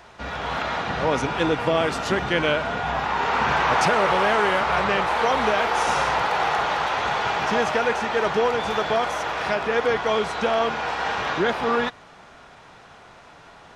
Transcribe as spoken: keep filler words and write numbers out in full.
That was an ill-advised trick in a, a terrible area, and then from that, T S Galaxy get a ball into the box. Khadebe goes down. Referee